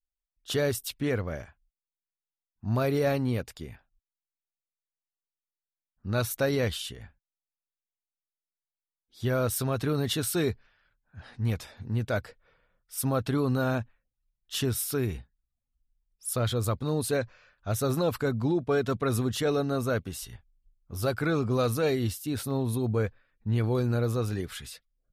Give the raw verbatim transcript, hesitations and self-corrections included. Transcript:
Часть первая. Марионетки. Настоящее. Я смотрю на часы. Нет, не так. Смотрю на часы. Саша запнулся, осознав, как глупо это прозвучало на записи. Закрыл глаза и стиснул зубы, невольно разозлившись.